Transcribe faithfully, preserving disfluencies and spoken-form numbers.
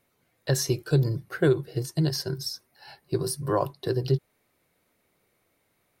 As he couldn't prove his innocence, he was brought to the detective.